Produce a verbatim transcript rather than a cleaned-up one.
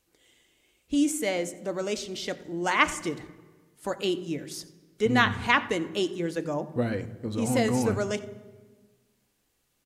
He says the relationship lasted for eight years. Did mm. not happen eight years ago. Right. It was he ongoing. Says the relationship.